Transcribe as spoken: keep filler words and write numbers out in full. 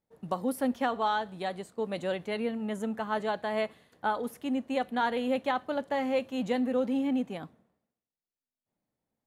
बहुसंख्यावाद या जिसको मेजॉरिटेरियनिज्म कहा जाता है आ, उसकी नीति अपना रही है। क्या आपको लगता है कि जन विरोधी है नीतियाँ?